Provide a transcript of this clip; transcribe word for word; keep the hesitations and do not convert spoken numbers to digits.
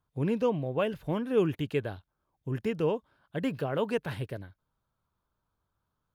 ᱩᱱᱤ ᱫᱚ mobile phone ᱨᱮᱭ ᱩᱞᱴᱤ ᱠᱮᱫᱟ ᱾ ᱩᱞᱴᱤ ᱫᱚ ᱟᱹᱰᱤ ᱜᱟᱲᱚ ᱜᱮ ᱛᱟᱦᱮᱸ ᱠᱟᱱᱟ ᱾